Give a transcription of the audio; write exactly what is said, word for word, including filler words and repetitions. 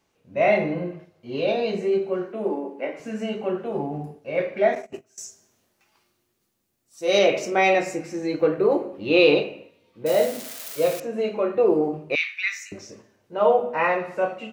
then a is equal to x is equal to a plus six. Say x minus six is equal to a, then x is equal to a plus six. Now I am substituting